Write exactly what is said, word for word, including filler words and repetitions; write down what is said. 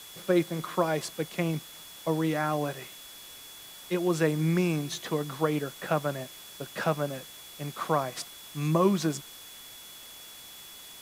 faith in Christ became a reality. It was a means to a greater covenant, the covenant in Christ. Moses